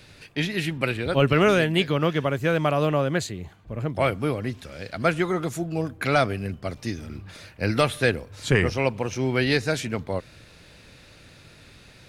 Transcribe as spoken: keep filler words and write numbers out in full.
Es, es impresionante. O el primero de Nico, ¿no? Que parecía de Maradona o de Messi, por ejemplo. Oh, muy bonito, ¿eh? Además, yo creo que fue un gol clave en el partido, el, el dos cero. Sí. No solo por su belleza, sino por